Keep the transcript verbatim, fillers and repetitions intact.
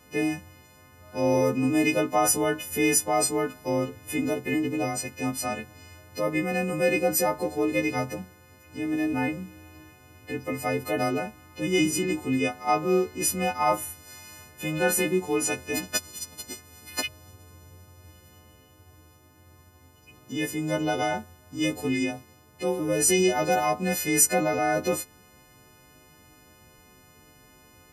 Pin और numerical password, face password और fingerprint भी लगा सकते हैं आप सारे। तो अभी मैंने न्यूमेरिकल से आपको खोल के दिखाता हूँ। ये मैंने नाइन ट्रिपल फाइव का डाला है तो ये इजीली खुल गया। अब इसमें आप फिंगर से भी खोल सकते हैं। ये फिंगर लगाया, ये खुल गया। तो वैसे ही अगर आपने फेस का लगाया तो